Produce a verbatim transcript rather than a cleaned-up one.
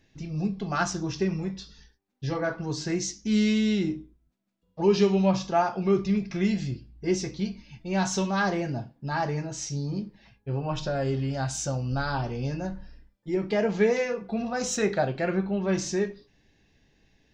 Time muito massa, gostei muito de jogar com vocês. E hoje eu vou mostrar o meu time Clive, esse aqui, em ação na arena. Na arena, sim. Eu vou mostrar ele em ação na arena. E eu quero ver como vai ser, cara. Eu quero ver como vai ser.